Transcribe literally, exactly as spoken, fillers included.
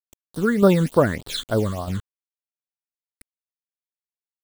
Three million francs, I went on.